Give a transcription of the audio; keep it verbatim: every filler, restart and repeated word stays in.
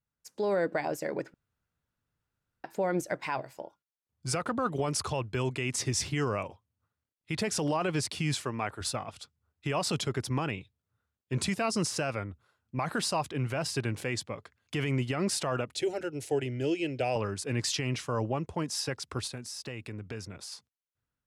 Explorer browser with platforms are powerful. Zuckerberg once called Bill Gates his hero. He takes a lot of his cues from Microsoft. He also took its money. In two thousand seven, Microsoft invested in Facebook, giving the young startup two hundred forty million dollars in exchange for a one point six percent stake in the business.